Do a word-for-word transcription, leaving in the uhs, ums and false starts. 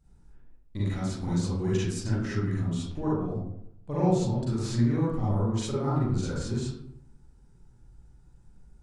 in consequence of which its temperature becomes supportable, but also to the singular power which the body possesses,